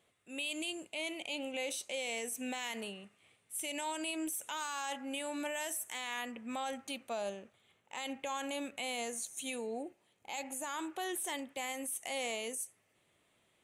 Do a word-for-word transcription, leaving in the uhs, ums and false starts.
Meaning in English is many. Synonyms are numerous and multiple. Antonym is few. Example sentence is